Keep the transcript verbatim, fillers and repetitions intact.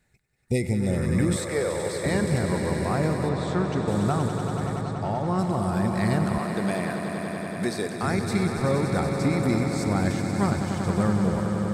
They can learn new skills and have a reliable, searchable knowledge base, all online and on demand. Visit itpro dot t v slash crunch to learn more.